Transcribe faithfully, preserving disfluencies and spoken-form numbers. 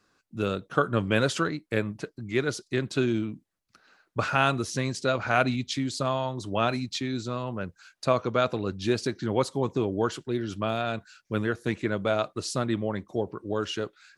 the curtain of ministry and t- get us into behind the scenes stuff. How do you choose songs? Why do you choose them? And talk about the logistics, you know, what's going through a worship leader's mind when they're thinking about the Sunday morning corporate worship.